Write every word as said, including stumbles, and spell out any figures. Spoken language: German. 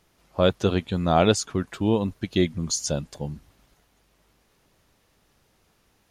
Heute regionales Kultur- und Begegnungszentrum.